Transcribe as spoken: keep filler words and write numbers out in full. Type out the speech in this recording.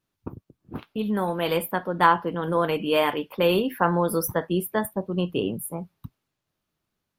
Il nome le è stato dato in onore di Henry Clay, famoso statista statunitense.